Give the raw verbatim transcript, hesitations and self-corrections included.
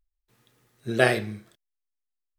lijm